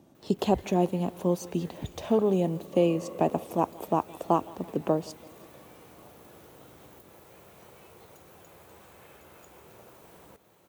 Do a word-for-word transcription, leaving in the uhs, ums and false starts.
He kept driving at full speed, totally unfazed by the flap, flap, flap of the burst.